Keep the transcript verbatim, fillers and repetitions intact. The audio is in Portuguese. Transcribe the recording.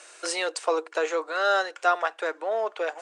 Tu falou que tá jogando e tal, mas tu é bom ou tu é ruim?